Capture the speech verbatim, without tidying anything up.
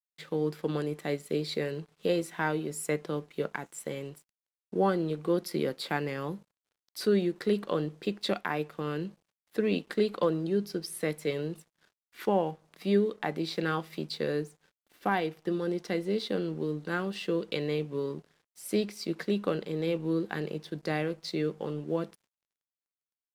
threshold for monetization. Here is how you set up your AdSense. One, you go to your channel. Two, you click on picture icon. Three, click on YouTube settings. Four, view additional features. Five, the monetization will now show enable. Six, you click on enable and it will direct you on what